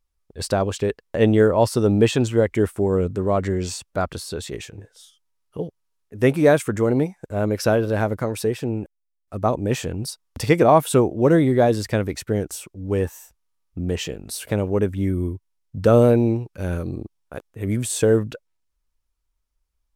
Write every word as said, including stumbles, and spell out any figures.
established it. And you're also the missions director for the Rogers Baptist Association. Yes. Cool. Thank you guys for joining me. I'm excited to have a conversation about missions. To kick it off, so what are your guys' kind of experience with missions? Kind of what have you done? Um, have you served